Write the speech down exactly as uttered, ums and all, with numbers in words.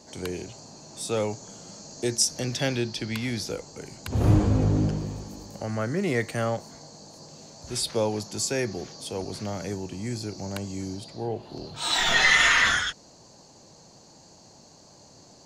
activated. So it's intended to be used that way. On my mini account, this spell was disabled, so I was not able to use it when I used Whirlpool.